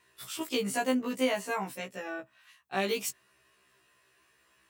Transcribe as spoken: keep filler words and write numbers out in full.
je trouve qu'il y a une certaine beauté à ça, en fait. Euh, à l'ex-